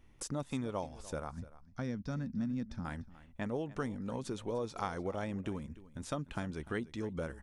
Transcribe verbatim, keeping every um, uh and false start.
"It's nothing at all," said I. "I have done it many a time, and old Brigham knows as well as I what I am doing, and sometimes a great deal better.